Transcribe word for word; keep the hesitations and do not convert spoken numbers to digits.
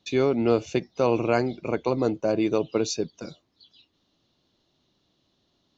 l'excepció no afecta el rang reglamentari del precepte.